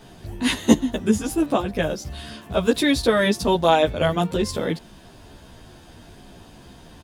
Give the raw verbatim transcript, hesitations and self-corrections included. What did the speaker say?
This is the podcast of the true stories told live at our monthly story.